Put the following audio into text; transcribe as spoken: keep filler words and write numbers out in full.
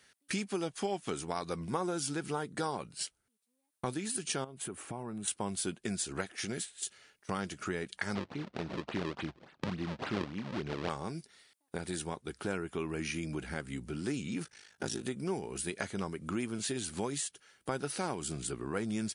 People are paupers while the mullahs live like gods. Are these the chants of foreign-sponsored insurrectionists trying to create anarchy, insecurity, and intrigue in Iran? That is what the clerical regime would have you believe, as it ignores the economic grievances voiced by the thousands of Iranians